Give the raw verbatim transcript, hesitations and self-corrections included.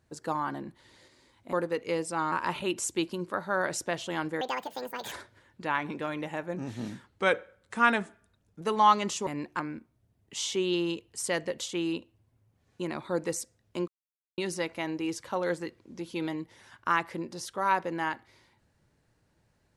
was gone. And, and part of it is uh, I hate speaking for her, especially on very delicate things like dying and going to heaven. Mm-hmm. But kind of the long and short, and um, she said that she, you know, heard this incredible music and these colors that the human eye couldn't describe, and that